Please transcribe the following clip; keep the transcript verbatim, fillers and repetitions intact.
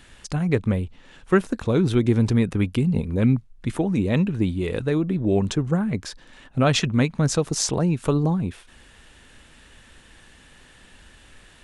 staggered me, for if the clothes were given to me at the beginning, then before the end of the year they would be worn to rags, and I should make myself a slave for life.